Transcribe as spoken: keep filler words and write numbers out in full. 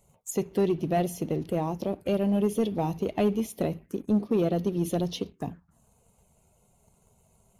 Settori diversi del teatro erano riservati ai distretti in cui era divisa la città.